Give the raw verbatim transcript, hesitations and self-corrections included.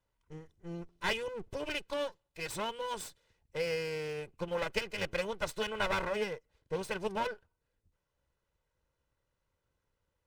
hay un público que somos eh, como aquel que le preguntas tú en una barra, oye, ¿te gusta el fútbol?